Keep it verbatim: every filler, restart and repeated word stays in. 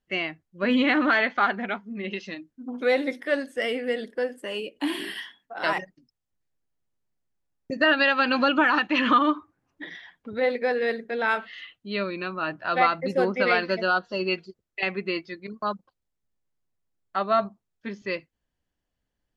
हैं, वही है हमारे फादर ऑफ नेशन। बिल्कुल सही, बिल्कुल सही। आ, चलो, इस तरह मेरा मनोबल बढ़ाते रहो। बिल्कुल बिल्कुल, आप ये हुई ना बात। अब आप भी प्रैक्टिस दो होती सवाल का रहेगी। जवाब सही दे चुकी, मैं भी दे चुकी हूँ। अब अब आप फिर से।